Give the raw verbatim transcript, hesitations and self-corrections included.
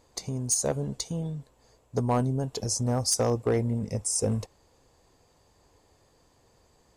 nineteen seventeen, the monument is now celebrating its centenary.